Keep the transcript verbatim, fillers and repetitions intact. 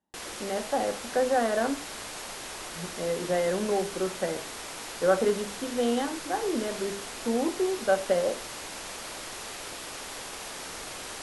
E nessa época já era, é, já era um novo processo. Eu acredito que venha daí, né, do estudo da técnica,